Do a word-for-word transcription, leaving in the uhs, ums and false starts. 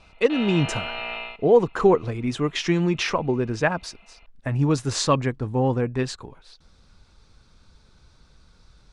In the meantime, all the court ladies were extremely troubled at his absence, and he was the subject of all their discourse.